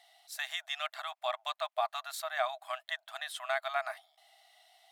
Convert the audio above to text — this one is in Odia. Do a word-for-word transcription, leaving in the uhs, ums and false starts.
ସେହି ଦିନଠାରୁ ପର୍ବତ ପାଦଦେଶରେ ଆଉ ଘଣ୍ଟିଧ୍ୱନି ଶୁଣାଗଲା ନାହିଁ।